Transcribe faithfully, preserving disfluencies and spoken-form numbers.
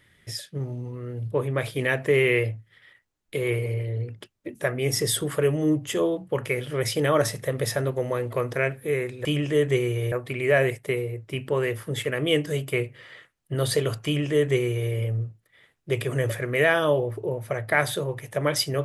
Es un- vos imaginate, eh, que también se sufre mucho porque recién ahora se está empezando como a encontrar el tilde de la utilidad de este tipo de funcionamientos y que no se los tilde de, de que es una enfermedad o, o fracaso o que está mal, sino